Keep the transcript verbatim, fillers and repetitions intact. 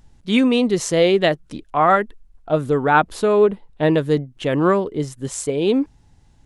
Do you mean to say that the art of the rhapsode and of the general is the same?